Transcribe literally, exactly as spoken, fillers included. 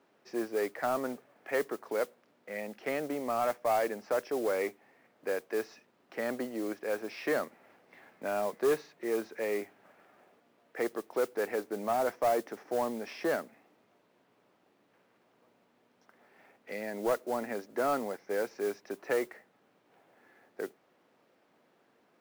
This is a common paper clip and can be modified in such a way that this can be used as a shim. Now this is a paper clip that has been modified to form the shim. And what one has done with this is to take the